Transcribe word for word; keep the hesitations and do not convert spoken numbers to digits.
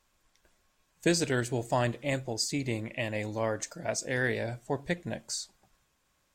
Visitors will find ample seating and a large grass area for picnics.